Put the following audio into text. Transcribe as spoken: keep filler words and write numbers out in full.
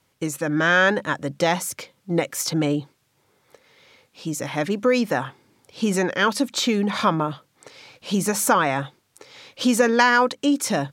is the man at the desk next to me. He's a heavy breather. He's an out-of-tune hummer. He's a sigher. He's a loud eater